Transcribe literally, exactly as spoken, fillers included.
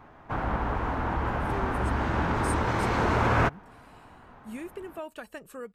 You've been involved, I think, for a,